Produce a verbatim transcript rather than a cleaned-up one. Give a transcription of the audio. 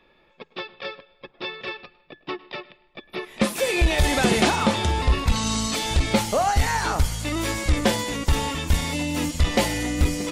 Singing, everybody, huh? Oh yeah!